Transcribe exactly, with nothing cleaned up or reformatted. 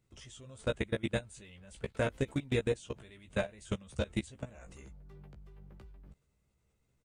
Ci sono state gravidanze inaspettate, quindi adesso per evitare sono stati separati.